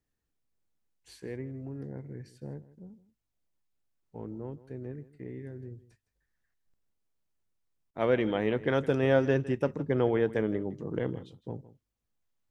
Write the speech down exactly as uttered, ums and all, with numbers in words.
Ser inmune a la resaca o no tener que ir al dentista. A ver, imagino que no tener que ir al dentista porque no voy a tener ningún problema, supongo.